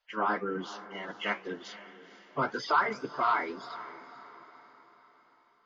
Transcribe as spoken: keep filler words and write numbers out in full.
drivers and objectives. But the size of the prize